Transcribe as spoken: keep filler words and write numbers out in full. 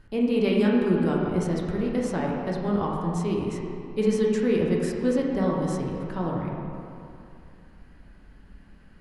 Indeed, a young blue gum is as pretty a sight as one often sees. It is a tree of exquisite delicacy of coloring.